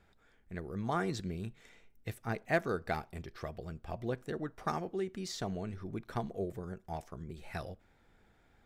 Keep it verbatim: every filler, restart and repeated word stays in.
And it reminds me, if I ever got into trouble in public, there would probably be someone who would come over and offer me help.